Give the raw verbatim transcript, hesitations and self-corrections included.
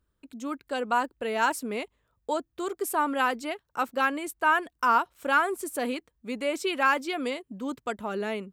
एकजुट करबाक प्रयासमे ओ तुर्क साम्राज्य, अफगानिस्तान आ फ्रांस सहित विदेशी राज्यमे दूत पठौलनि।